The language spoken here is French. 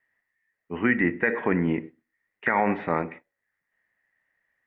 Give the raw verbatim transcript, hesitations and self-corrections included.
Rue des Tacreniers, quarante-cinq,